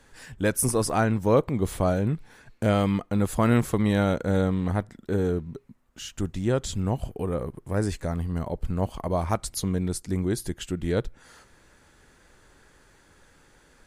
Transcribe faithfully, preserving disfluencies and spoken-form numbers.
Letztens aus allen Wolken gefallen. Ähm, eine Freundin von mir ähm, hat äh, studiert noch, oder weiß ich gar nicht mehr, ob noch, aber hat zumindest Linguistik studiert.